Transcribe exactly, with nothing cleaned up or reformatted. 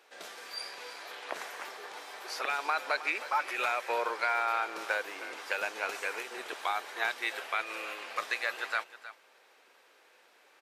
Selamat pagi, dilaporkan dari Jalan Kaligawe, ini tepatnya di depan pertigaan Kecamatan.